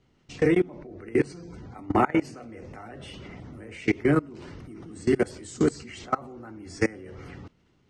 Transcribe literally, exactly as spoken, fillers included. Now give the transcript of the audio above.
extrema pobreza, a mais da metade, não é? Chegando, inclusive, as pessoas que estavam na miséria